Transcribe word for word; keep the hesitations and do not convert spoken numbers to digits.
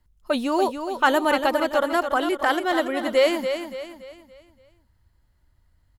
ஐயோ, அலமாரி கதவை திறந்தா பல்லி தலை மேல விழுகுதே.